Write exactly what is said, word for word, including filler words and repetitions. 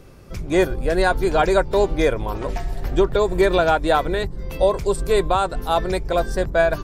gear यानी आपकी गाड़ी का टॉप गियर मान लो, जो टॉप गियर लगा दिया आपने और उसके बाद आपने क्लच से पैर